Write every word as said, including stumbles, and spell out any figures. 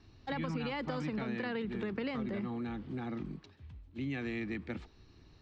La posibilidad de todos encontrar de, el de repelente. Fábrica, no, una, una línea de, de perfume.